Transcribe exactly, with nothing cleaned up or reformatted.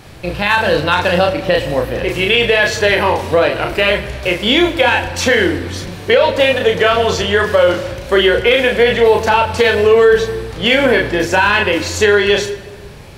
Cabin is not going to help you catch more fish. If you need that, stay home. Right. Okay? If you've got tubes built into the gunnels of your boat for your individual top ten lures, you have designed a serious